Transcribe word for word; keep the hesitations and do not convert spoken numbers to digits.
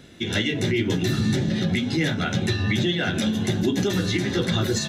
హయగ్రీవము విజ్ఞాన విజయాన్ని ఉత్తమ జీవిత భాగస్వామి